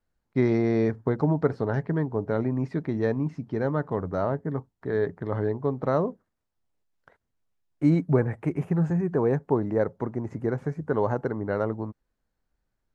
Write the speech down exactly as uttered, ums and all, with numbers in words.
que fue como personajes que me encontré al inicio que ya ni siquiera me acordaba que los, que, que los había encontrado. Y bueno, es que, es que no sé si te voy a spoilear, porque ni siquiera sé si te lo vas a terminar algún...